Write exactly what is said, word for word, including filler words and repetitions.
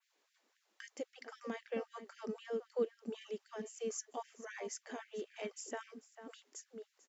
A typical migrant worker meal food merely consists of rice, curry, and some meat.